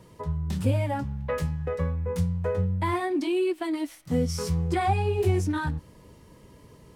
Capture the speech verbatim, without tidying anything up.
Get up, and even if this day is not